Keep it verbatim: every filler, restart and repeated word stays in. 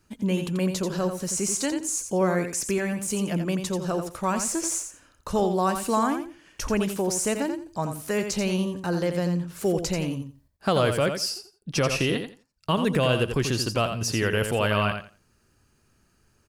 Need mental health assistance or are experiencing a mental health crisis? Call Lifeline twenty-four seven on thirteen eleven fourteen. Hello folks, Josh here. I'm the guy that pushes the buttons here at F Y I.